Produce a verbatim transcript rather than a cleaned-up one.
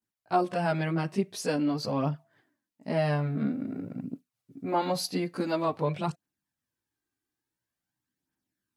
allt det här med de här tipsen och så. Eh, man måste ju kunna vara på en plats.